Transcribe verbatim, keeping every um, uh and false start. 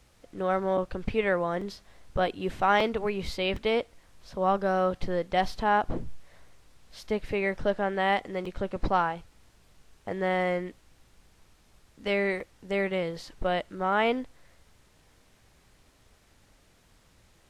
normal computer ones, but you find where you saved it. So I'll go to the desktop, stick figure, click on that, and then you click apply, and then there there it is. But mine